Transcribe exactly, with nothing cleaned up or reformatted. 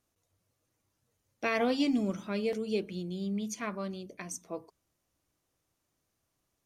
برای نورهای روی بینی میتوانید از پاک